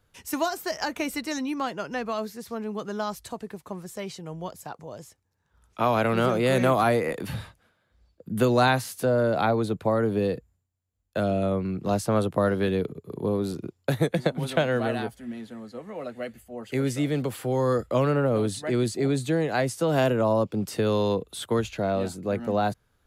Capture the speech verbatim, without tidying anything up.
So what's the... Okay, so Dylan, you might not know, but I was just wondering what the last topic of conversation on WhatsApp was. Oh, I don't know. Yeah, no, I... The last uh, I was a part of it, um, last time I was a part of it, it what was... I'm was it, was trying it to right remember. After Maze Runner was over, or like right before? Scorch it was Trials? Even before... Oh, no, no, no. It was, right it was, it was during... I still had it all up until Scorch Trials, yeah, like the last...